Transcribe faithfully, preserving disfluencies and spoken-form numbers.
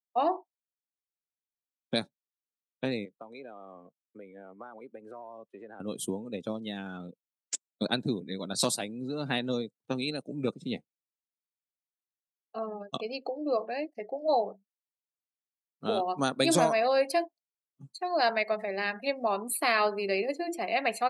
Ủa? Thế à? Thế thì tao nghĩ là mình, à, mang một ít bánh do từ trên Hà Nội xuống để cho nhà ờ, ăn thử để, gọi là, so sánh giữa hai nơi, tao nghĩ là cũng được chứ nhỉ? Ờ, Ờ. thế thì cũng được đấy, thế cũng ổn. Ờ, Ủa, mà bánh nhưng mà do mày ơi, chắc chắc là mày còn phải làm thêm món xào gì đấy nữa chứ, chả lẽ mày cho